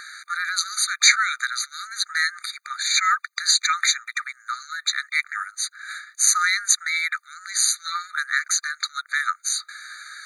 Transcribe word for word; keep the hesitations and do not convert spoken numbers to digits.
But it is also true that as long as men keep a sharp disjunction between knowledge and ignorance, science made only slow and accidental advance.